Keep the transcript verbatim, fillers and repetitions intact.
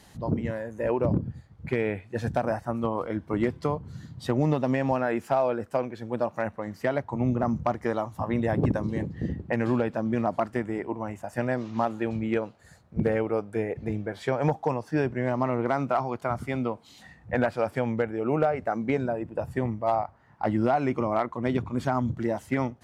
dos millones de euros que ya se está redactando el proyecto. Segundo, también hemos analizado el estado en que se encuentran los planes provinciales, con un gran parque de lanzafamilias aquí también en Orula y también una parte de urbanizaciones, más de un millón de euros de, de inversión. Hemos conocido de primera mano el gran trabajo que están haciendo en la Asociación Verde Orula y también la Diputación va a ayudarle y colaborar con ellos con esa ampliación